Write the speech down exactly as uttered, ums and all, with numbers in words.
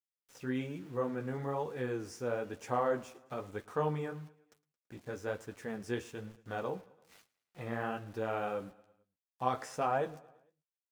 Three, Roman numeral, is uh, the charge of the chromium, because that's a transition metal. And uh, oxide